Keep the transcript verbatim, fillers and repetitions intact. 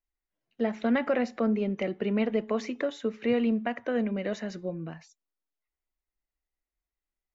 La zona correspondiente al primer depósito sufrió el impacto de numerosas bombas.